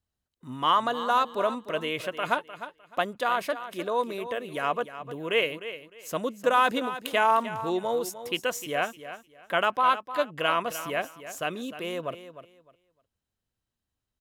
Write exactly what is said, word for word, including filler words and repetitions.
मामल्लापुरम्प्रदेशतः पञ्चाशत् किलोमीटर् यावत् दूरे समुद्राभिमुख्यां भूमौ स्थितस्य कडपाक्कग्रामस्य समीपे वर्तते।